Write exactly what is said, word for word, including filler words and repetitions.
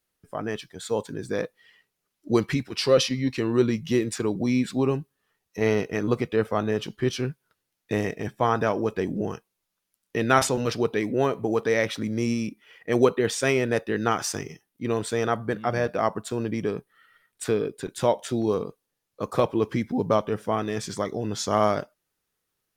financial consulting is that when people trust you, you can really get into the weeds with them and, and look at their financial picture and, and find out what they want. And not so much what they want, but what they actually need and what they're saying that they're not saying. You know what I'm saying? I've been, mm-hmm. I've had the opportunity to, to, to talk to a, a couple of people about their finances, like on the side.